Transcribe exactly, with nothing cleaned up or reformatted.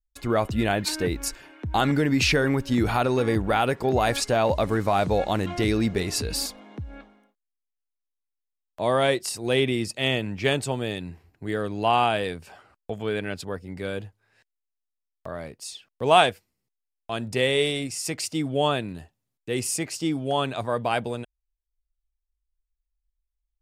throughout the United States. I'm going to be sharing with you how to live a radical lifestyle of revival on a daily basis. All right, ladies and gentlemen, we are live. Hopefully the internet's working good. All right, we're live on day sixty-one. Day sixty-one of our Bible in